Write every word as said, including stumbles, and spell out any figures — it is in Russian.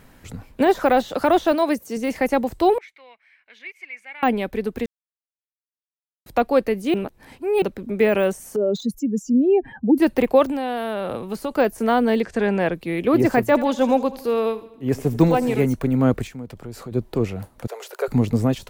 Знаешь, хорош, хорошая новость здесь хотя бы в том, что жителей заранее предупреждают. В такой-то день, например, с шести до семи будет рекордная высокая цена на электроэнергию. И люди если, хотя бы уже могут Если в Думаце, я не понимаю, почему это происходит тоже. Потому что как можно знать, что